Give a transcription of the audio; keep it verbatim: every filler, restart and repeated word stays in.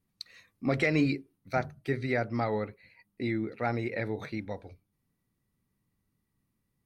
Mae gen i ddatguddiad mawr i'w rannu efo chi bobl.